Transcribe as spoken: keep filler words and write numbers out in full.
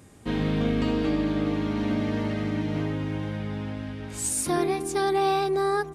それぞれの